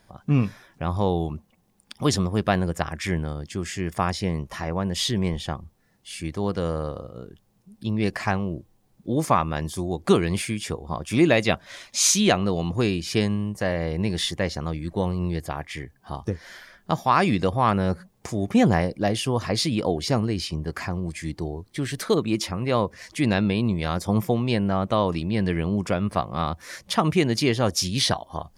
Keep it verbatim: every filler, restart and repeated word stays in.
啊。嗯，然后为什么会办那个杂志呢？就是发现台湾的市面上许多的音乐刊物无法满足我个人需求哈。举例来讲，西洋的我们会先在那个时代想到余光音乐杂志哈。对，那华语的话呢，普遍来来说还是以偶像类型的刊物居多，就是特别强调俊男美女啊，从封面啊到里面的人物专访啊，唱片的介绍极少哈。